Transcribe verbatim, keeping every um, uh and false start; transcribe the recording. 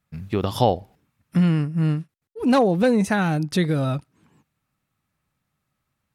有的厚。嗯嗯，那我问一下，这个